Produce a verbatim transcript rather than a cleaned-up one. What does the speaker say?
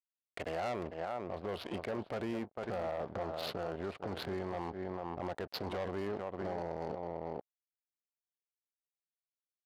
creant, creant els dos, i que hem parit, eh, doncs, eh, just coincidint amb, amb aquest Sant Jordi, Jordi eh,